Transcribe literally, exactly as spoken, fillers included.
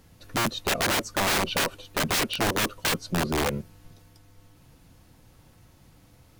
Mitglied der Arbeitsgemeinschaft der Deutschen Rotkreuz-Museen.